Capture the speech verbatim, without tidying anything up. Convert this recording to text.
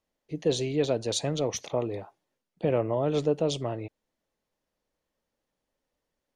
Petites illes adjacents a Austràlia, però no els de Tasmània.